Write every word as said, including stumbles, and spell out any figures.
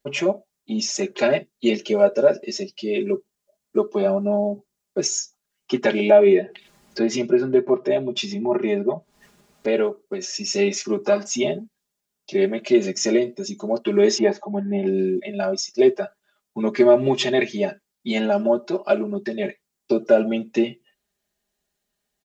ocho y se cae, y el que va atrás es el que lo, lo pueda o no, pues, quitarle la vida. Entonces siempre es un deporte de muchísimo riesgo, pero pues si se disfruta al cien, créeme que es excelente, así como tú lo decías, como en, el, en la bicicleta, uno quema mucha energía, y en la moto, al uno tener totalmente